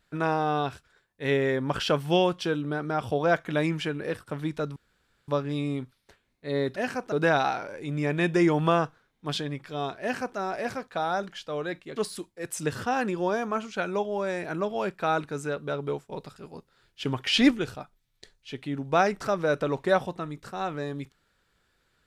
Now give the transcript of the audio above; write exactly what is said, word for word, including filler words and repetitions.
תנ"ך, אה, מחשבות של מאחורי הקלעים של איך חווית הדברים, אה, איך אתה יודע, ענייני דיומה, מה שנקרא, איך אתה, איך הקהל כשאתה עולה, כי אצלך אני רואה משהו שאני לא רואה, אני לא רואה קהל כזה בהרבה הופעות אחרות, שמקשיב לך, שכאילו בא איתך ואתה לוקח אותם איתך והם